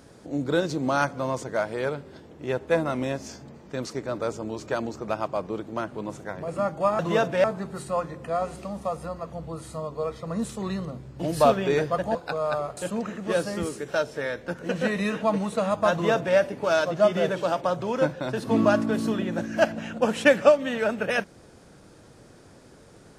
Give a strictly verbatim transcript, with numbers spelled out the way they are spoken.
Um grande marco na nossa carreira e eternamente temos que cantar essa música, que é a música da Rapadura que marcou nossa carreira. Mas agora o Eduardo e o pessoal de casa estão fazendo a composição agora que chama Insulina. Um bater. Para açúcar que vocês açúcar, tá certo. ingeriram com a música Rapadura. A diabetes com a adquirida com a rapadura, vocês combatem com a insulina. Vou chegar o meu, André.